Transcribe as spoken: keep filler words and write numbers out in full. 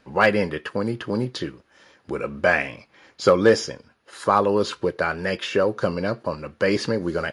right into twenty twenty-two with a bang. So listen, follow us with our next show coming up on The Basement. We're going to